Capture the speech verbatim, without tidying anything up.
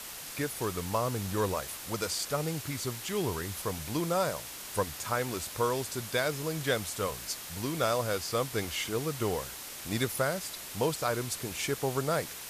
Gift for the mom in your life with a stunning piece of jewelry from Blue Nile. From timeless pearls to dazzling gemstones, Blue Nile has something she'll adore. Need it fast? Most items can ship overnight.